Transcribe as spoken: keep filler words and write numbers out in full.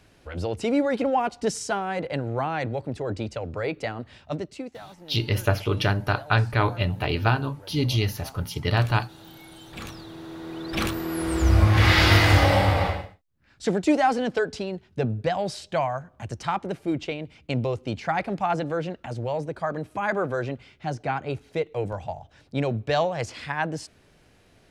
Revzilla T V, where you can watch, decide and ride. Welcome to our detailed breakdown of the two thousand. Ĝi estas loĝanta ankaŭ en Tajvano, kie ĝi estas konsiderata. So for two thousand thirteen, the Bell Star, at the top of the food chain in both the tri-composite version as well as the carbon fiber version, has got a fit overhaul. You know, Bell has had this